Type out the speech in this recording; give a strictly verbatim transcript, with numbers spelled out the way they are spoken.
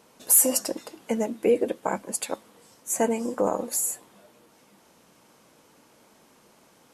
assistant in a big department store selling gloves.